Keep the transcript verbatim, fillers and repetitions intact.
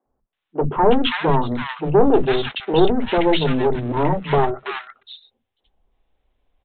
The pirates gone, the villagers later settled in wooden mound barns.